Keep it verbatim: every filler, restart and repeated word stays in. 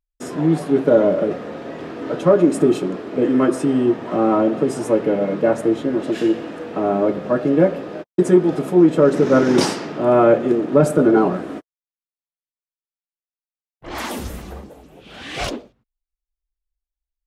It's used with a, a, a charging station that you might see uh, in places like a gas station or something uh, like a parking deck. It's able to fully charge the batteries uh, in less than an hour.